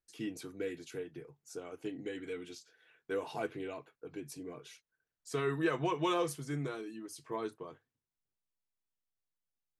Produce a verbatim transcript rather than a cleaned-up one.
keen to have made a trade deal. So I think maybe they were just they were hyping it up a bit too much. So yeah, what what else was in there that you were surprised by?